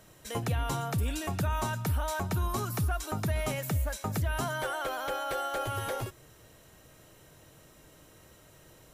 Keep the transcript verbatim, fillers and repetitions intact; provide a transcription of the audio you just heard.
दिल का था तू सबसे सच्चा।